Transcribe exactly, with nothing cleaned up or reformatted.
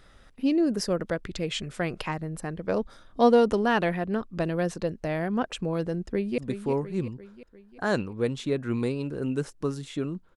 He knew the sort of reputation Frank had in Centerville, although the latter had not been a resident there much more than three years before him, and when she had remained in this position